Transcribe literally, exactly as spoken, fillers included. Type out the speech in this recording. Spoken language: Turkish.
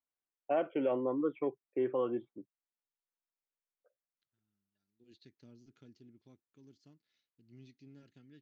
Her türlü anlamda çok keyif alabilirsin. Hımm, yani Logitech tarzı kaliteli bir kulaklık alırsan, müzik dinlerken bile